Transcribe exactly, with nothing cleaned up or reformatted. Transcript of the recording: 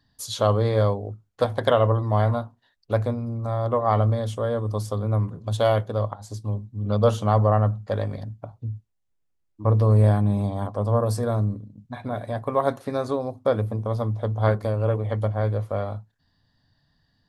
شعبية وبتحتكر على بلد معينة، لكن آه، لغة عالمية شوية بتوصل لنا مشاعر كده وأحاسيس ما بنقدرش نعبر عنها بالكلام يعني. برضه يعني تعتبر وسيلة إن إحنا يعني كل واحد فينا ذوق مختلف، أنت مثلا بتحب حاجة غيرك بيحب الحاجة،